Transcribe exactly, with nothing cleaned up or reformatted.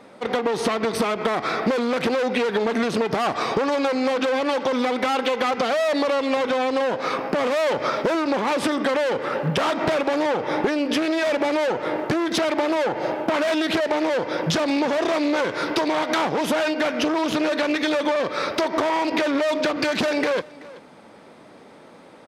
सादिक साहब का मैं लखनऊ की एक मजलिस में था, उन्होंने नौजवानों को ललकार के कहा था, हे मेरे नौजवानों, पढ़ो, इल्म हासिल करो, डॉक्टर बनो, इंजीनियर बनो, टीचर बनो, पढ़े लिखे बनो। जब मुहर्रम में तुम आका हुसैन का जुलूस लेकर निकलेगो तो कौम के लोग जब देखेंगे